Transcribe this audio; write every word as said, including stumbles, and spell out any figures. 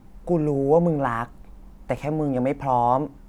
กูรู้ว่ามึงรักแต่แค่มึงยังไม่พร้อม